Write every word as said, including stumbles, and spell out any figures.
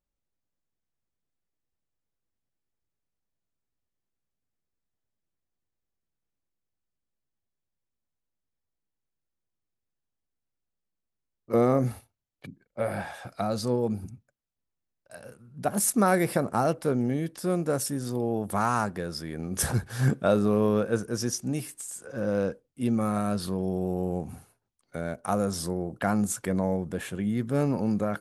Äh, äh, also, äh, das mag ich an alten Mythen, dass sie so vage sind. Also es, es ist nicht äh, immer so äh, alles so ganz genau beschrieben und da